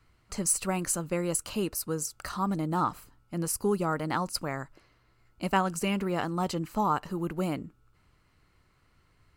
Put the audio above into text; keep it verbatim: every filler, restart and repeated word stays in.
strengths of various capes was common enough, in the schoolyard and elsewhere. If Alexandria and legend fought, who would win?